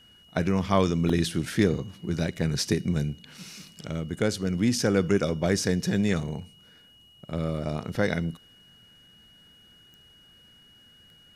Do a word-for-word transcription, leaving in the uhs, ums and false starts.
I don't know how the Malays would feel with that kind of statement. Uh, because when we celebrate our bicentennial, uh, in fact, I'm